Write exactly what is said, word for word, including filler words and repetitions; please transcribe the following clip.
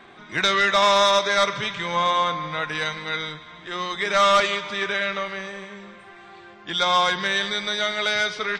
ഇടവിടാതെ അർപ്പിക്കുവാൻ അടിയങ്ങൾ യോഗ്യരായി തീരണമേ. ഇല്ലായ്മയിൽ നിന്ന് ഞങ്ങളെ സൃഷ്ടി